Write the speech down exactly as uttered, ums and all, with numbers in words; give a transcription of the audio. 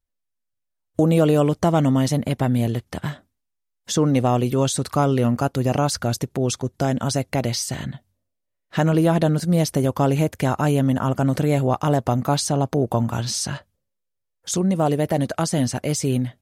Uni oli ollut tavanomaisen epämiellyttävä. Sunniva oli juossut kallion katuja raskaasti puuskuttaen ase kädessään. Hän oli jahdannut miestä, joka oli hetkeä aiemmin alkanut riehua Alepan kassalla puukon kanssa. Sunniva oli vetänyt aseensa esiin